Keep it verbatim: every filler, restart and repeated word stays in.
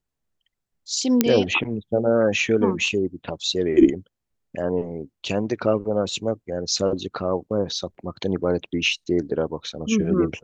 Şimdi Yani şimdi sana şöyle hı, bir şey bir tavsiye vereyim. Yani kendi kahveni açmak yani sadece kahve satmaktan ibaret bir iş değildir ha, bak sana hı hı. söyleyeyim.